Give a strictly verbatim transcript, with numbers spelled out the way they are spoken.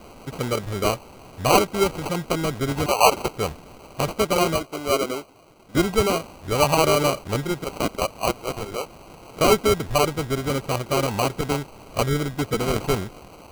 ఈ సందర్భంగా భారతీయ సుసంపన్న గిరిజన ఆర్కెస్ట్రా హస్తకళా నైపుణ్యాలను గిరిజన వ్యవహారాల మంత్రిత్వ శాఖ ఆధ్వర్యంలో సౌత్ భారత గిరిజన సహకార మార్కెటింగ్ అభివృద్ధి ఫెడరేషన్